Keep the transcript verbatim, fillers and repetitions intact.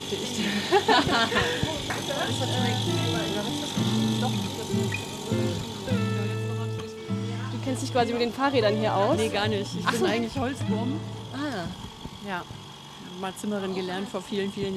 Du kennst dich quasi mit den Fahrrädern hier aus? Nee, gar nicht. Ich Ach bin so. eigentlich Holzwurm. Ah. Ja, mal Zimmerin gelernt vor vielen, vielen Jahren.